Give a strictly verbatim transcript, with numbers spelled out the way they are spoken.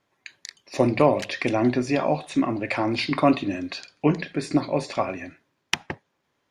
Von dort gelangte sie auch zum amerikanischen Kontinent und bis nach Australien.